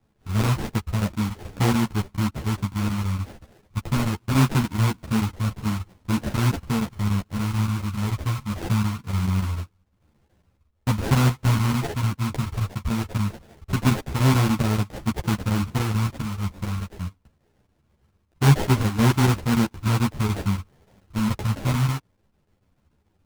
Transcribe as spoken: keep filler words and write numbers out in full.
This is a radio meditation, and you can find